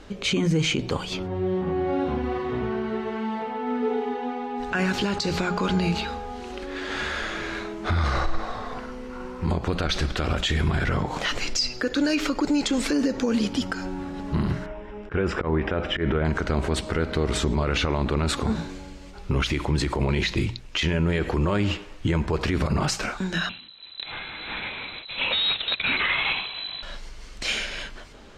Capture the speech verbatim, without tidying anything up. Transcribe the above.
cincizeci și doi. Ai aflat ceva, Corneliu? Mă pot aștepta la ce e mai rău. Da, de ce? Că tu n-ai făcut niciun fel de politică. hmm. Crezi că au uitat cei doi ani cât am fost pretor sub mareșal Antonescu? hmm. Nu știi cum zic comuniștii? Cine nu e cu noi, e împotriva noastră. Da.